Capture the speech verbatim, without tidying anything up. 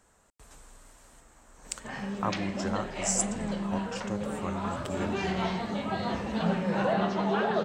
Abuja ist die Hauptstadt von Nigeria.